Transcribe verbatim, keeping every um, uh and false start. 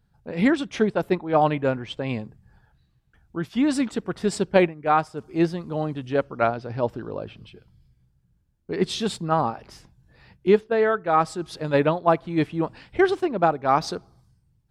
Here's a truth I think we all need to understand. Refusing to participate in gossip isn't going to jeopardize a healthy relationship. It's just not. If they are gossips and they don't like you, if you don't... Here's the thing about a gossip.